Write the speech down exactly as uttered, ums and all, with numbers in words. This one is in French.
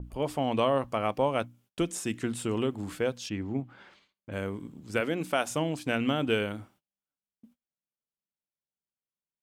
profondeur par rapport à toutes ces cultures-là que vous faites chez vous. Euh, vous avez une façon, finalement, de,